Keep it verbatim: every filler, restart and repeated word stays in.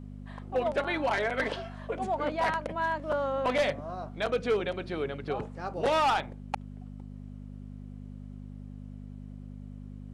ผมจะไม่ไหวแล้วนะก็บอกว่ายากมากเลยโอเค number two number two number two one